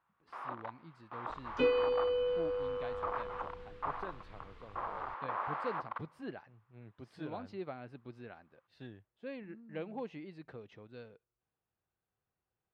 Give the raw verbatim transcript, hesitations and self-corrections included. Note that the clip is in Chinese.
死亡一直都是不应该存在的状态，不正常的状态，对，不正常，不自然，嗯，不自然。死亡其实反而是不自然的，是。所以人或许一直渴求着